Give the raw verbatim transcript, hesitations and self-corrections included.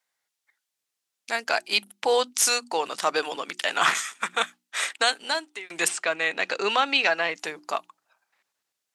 なんか一方通行の食べ物みたいな。な、なんて言うんですかね。なんか旨味がないというか。